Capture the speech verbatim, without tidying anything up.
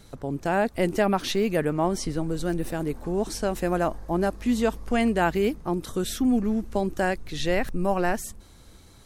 À Pontac, Intermarché également, s'ils ont besoin de faire des courses. Enfin voilà, on a plusieurs points d'arrêt entre Soumoulou, Pontac, Gers, Morlas.